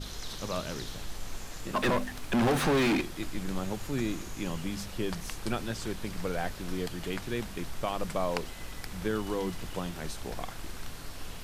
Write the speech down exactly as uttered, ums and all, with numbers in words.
about everything. And, and hopefully, even my hopefully, you know, these kids, they're not necessarily thinking about it actively every day today, but they thought about their road to playing high school hockey.